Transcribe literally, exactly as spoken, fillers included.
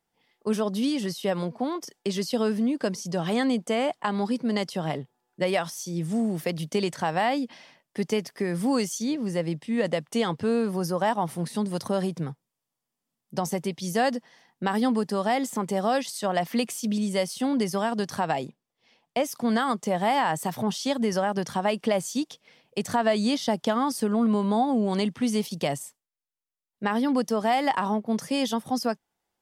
Aujourd'hui, je suis à mon compte et je suis revenue comme si de rien n'était à mon rythme naturel. D'ailleurs, si vous, vous faites du télétravail, peut-être que vous aussi, vous avez pu adapter un peu vos horaires en fonction de votre rythme. Dans cet épisode, Marion Botorel s'interroge sur la flexibilisation des horaires de travail. Est-ce qu'on a intérêt à s'affranchir des horaires de travail classiques et travailler chacun selon le moment où on est le plus efficace ? Marion Botorel a rencontré Jean-François